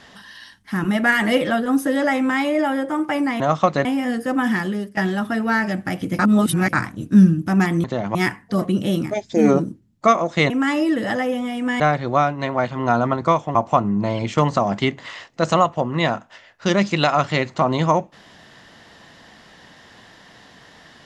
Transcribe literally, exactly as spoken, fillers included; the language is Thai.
ถามแม่บ้านเอ้ยเราต้องซื้ออะไรไหมเราจะต้องไปไหนแล้วเข้าใจเออก็มาหารือกันแล้วค่อยว่ากันไปกิจกรรมงบประมาณอืมประมาณนี้เข้าใจว่าเนี่ยตัวปิงเองอ่ะก็คืออืมก็โอเคไหมหรืออะไรยังไงไหมได้ถือว่าในวัยทำงานแล้วมันก็คงพักผ่อนในช่วงเสาร์อาทิตย์แต่สำหรับผมเนี่ยคือได้คิดแล้วโอเคตอนนี้เขา